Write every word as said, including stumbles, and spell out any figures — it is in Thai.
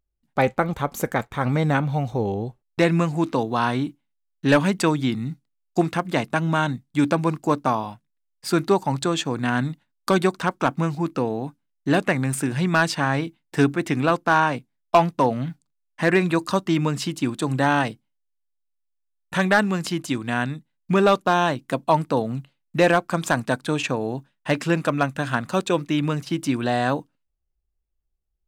ไปตั้งทัพสกัดทางแม่น้ำฮงโหแดนเมืองฮูโตไว้แล้วให้โจหยินคุมทัพใหญ่ตั้งมั่นอยู่ตำบลกัวต่อส่วนตัวของโจโฉนั้นก็ยกทัพกลับเมืองฮูโตแล้วแต่งหนังสือให้ม้าใช้ถือไปถึงเล่าใต้อองตงให้เร่งยกเข้าตีเมืองชีจิ๋วจงได้ทางด้านเมืองชีจิ๋วนั้นเมื่อเล่าใต้กับอองตงได้รับคำสั่งจากโจโฉให้เคลื่อนกำลังทหารเข้าโจมตีเมืองชีจิ๋วแล้ว